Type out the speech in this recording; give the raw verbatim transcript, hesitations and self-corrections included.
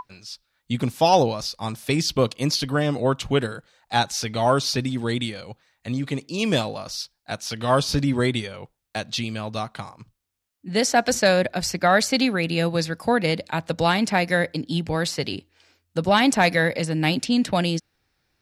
You can follow us on Facebook, Instagram, or Twitter at Cigar City Radio, and you can email us at cigar city radio at gmail dot com. This episode of Cigar City Radio was recorded at the Blind Tiger in Ybor City. The Blind Tiger is a nineteen twenties